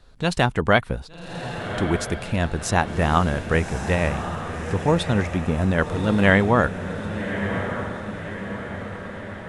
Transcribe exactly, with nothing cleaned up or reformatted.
Just after breakfast, to which the camp had sat down at break of day, the horse hunters began their preliminary work.